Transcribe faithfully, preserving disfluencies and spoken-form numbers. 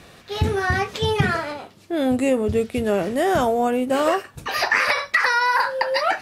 ゲームはできない。うん、ゲームできないね。終わりだ。